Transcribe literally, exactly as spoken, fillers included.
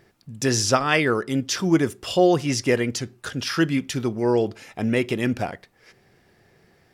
desire, intuitive pull he's getting to contribute to the world and make an impact.